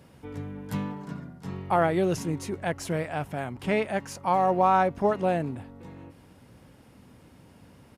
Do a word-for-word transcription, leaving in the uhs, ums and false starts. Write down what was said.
All right, you're listening to X-Ray F M, K X R Y Portland.